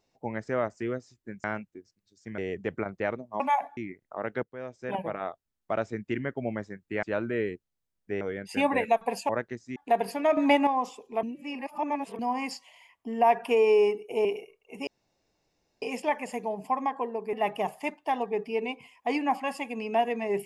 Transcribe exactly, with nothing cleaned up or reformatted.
con ese vacío existencial antes, no sé si me- de, de plantearnos, ahora, sí, ahora qué puedo hacer Claro. para, para sentirme como me sentía, social de, de podía Sí, hombre, entender. la persona, Ahora que sí, la persona menos, la menos no es la que eh, es decir, es la que se conforma con lo que, la que acepta lo que tiene. Hay una frase que mi madre me decía.